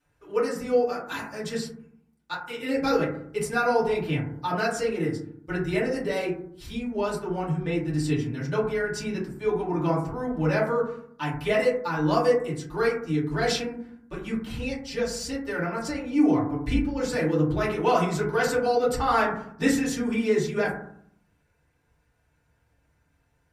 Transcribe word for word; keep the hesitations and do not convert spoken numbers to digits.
What is the old, I, I just, I, it, by the way, it's not all Dan Campbell. I'm not saying it is. But at the end of the day, he was the one who made the decision. There's no guarantee that the field goal would have gone through, whatever. I get it. I love it. It's great, the aggression. But you can't just sit there, and I'm not saying you are, but people are saying, well, the blanket, well, he's aggressive all the time. This is who he is. You have